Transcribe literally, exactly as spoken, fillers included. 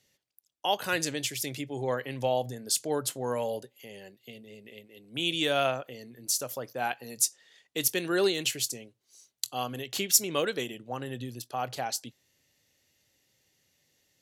all kinds of interesting people who are involved in the sports world and in in, in, in media and, and stuff like that. And it's it's been really interesting. Um, and it keeps me motivated wanting to do this podcast.